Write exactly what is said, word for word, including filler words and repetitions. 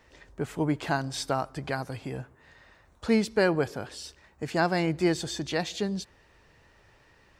before we can start to gather here. Please bear with us. If you have any ideas or suggestions,